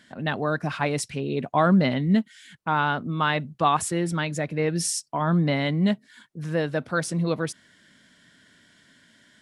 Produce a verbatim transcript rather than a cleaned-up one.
network, the highest paid are men. Uh, my bosses, my executives are men. The, the person who oversees